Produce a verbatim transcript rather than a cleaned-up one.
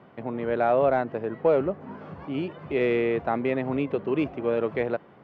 Es un nivelador antes del pueblo y eh, también es un hito turístico de lo que es la